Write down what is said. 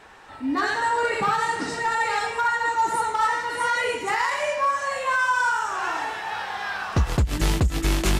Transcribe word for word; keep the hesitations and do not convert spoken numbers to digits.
నందమూరి బాలకృష్ణ గారి అభిమానుల కోసం మరొకసారి జై బాలయ్య.